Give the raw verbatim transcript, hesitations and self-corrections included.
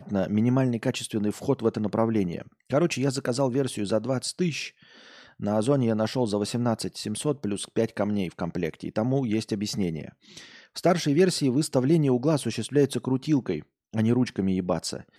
минимальный качественный вход в это направление. Короче, я заказал версию за двадцать тысяч. На Озоне я нашел за восемнадцать семьсот плюс пять камней в комплекте. И тому есть объяснение. В старшей версии выставление угла осуществляется крутилкой, а не ручками ебаться.